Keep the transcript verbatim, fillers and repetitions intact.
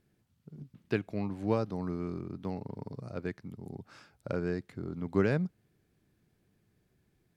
tel qu'on le voit dans le, dans, avec, nos, avec nos golems.